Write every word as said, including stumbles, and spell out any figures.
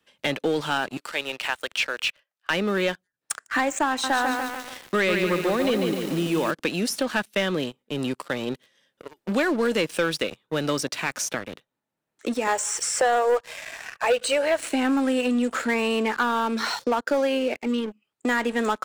and Olha Ukrainian Catholic Church. Hi, Maria. Hi, Sasha. Maria, you were born in New York, but you still have family in Ukraine. Where were they Thursday when those attacks started? Yes, so I do have family in Ukraine. Um, luckily, I mean, not even luckily.